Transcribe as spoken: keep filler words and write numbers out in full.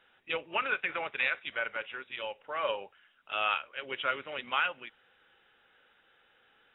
You know, one of the things I wanted to ask you about about Jersey All Pro, uh, which I was only mildly